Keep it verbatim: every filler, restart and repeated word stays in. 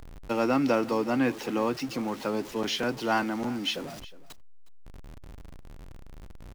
به قدم در دادن اطلاعاتی که مرتبط باشد راهنما می‌شود.